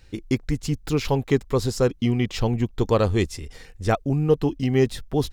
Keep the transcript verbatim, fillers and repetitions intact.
একটি চিত্র সংকেত প্রসেসর ইউনিট সংযুক্ত করা হয়েছে, যা উন্নত ইমেজ পোস্ট